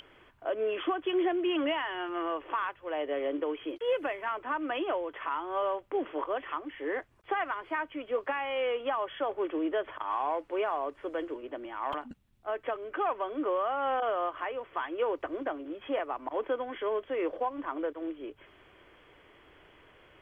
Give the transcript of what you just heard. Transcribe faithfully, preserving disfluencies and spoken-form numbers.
呃，你说精神病院发出来的人都信，基本上他没有常不符合常识。再往下去就该要社会主义的草，不要资本主义的苗了。呃，整个文革还有反右等等一切吧，毛泽东时候最荒唐的东西。